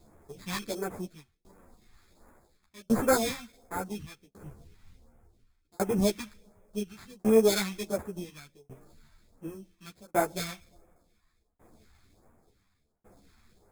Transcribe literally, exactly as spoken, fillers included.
इंसान करना सीखे। दूसरा है आदि भौतिक, आदि भौतिक कि जिसके कुएं द्वारा हमको कष्ट दिए जाते हैं। मच्छर काटता है,